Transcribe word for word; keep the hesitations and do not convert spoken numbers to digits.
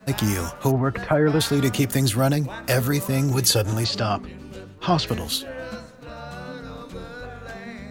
Like you, who work tirelessly to keep things running, everything would suddenly stop. Hospitals,